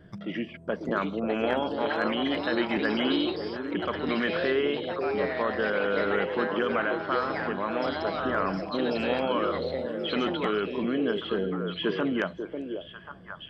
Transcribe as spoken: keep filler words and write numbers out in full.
C'est juste passer un bon moment en famille, avec des amis, c'est pas chronométré, il n'y a pas de podium à la fin, c'est vraiment passer un bon moment euh, sur notre commune ce, ce samedi-là.